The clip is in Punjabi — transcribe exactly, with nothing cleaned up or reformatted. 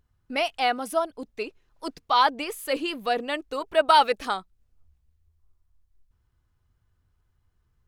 ਮੈਂ ਐੱਮਾਜ਼ਾਨ ਉੱਤੇ ਉਤਪਾਦ ਦੇ ਸਹੀ ਵਰਣਨ ਤੋਂ ਪ੍ਰਭਾਵਿਤ ਹਾਂ।